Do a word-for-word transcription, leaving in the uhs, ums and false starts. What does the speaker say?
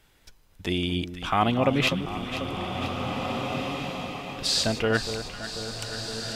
the panning automation, the center,